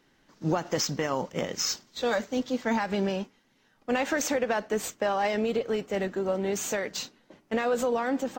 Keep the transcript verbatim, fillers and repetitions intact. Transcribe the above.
what this bill is. Sure. Thank you for having me. When I first heard about this bill, I immediately did a Google News search, and I was alarmed to find